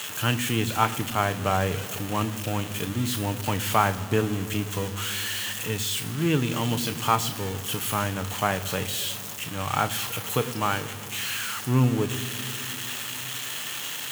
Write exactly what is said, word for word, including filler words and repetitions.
The country is occupied by one point, at least one point five billion people. It's really almost impossible to find a quiet place. You know, I've equipped my room with